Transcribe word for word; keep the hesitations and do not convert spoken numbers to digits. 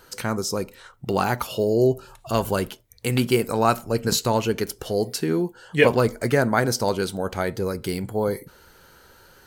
It's kind of this like black hole of like indie game, a lot like nostalgia gets pulled to. Yep. But like again, my nostalgia is more tied to like Game Boy.